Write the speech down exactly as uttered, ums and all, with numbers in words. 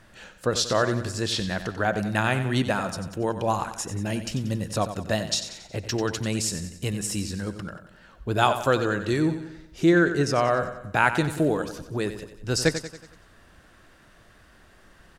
For a starting position after grabbing nine rebounds and four blocks in nineteen minutes off the bench at George Mason in the season opener. Without further ado, here is our back and forth with the sixth.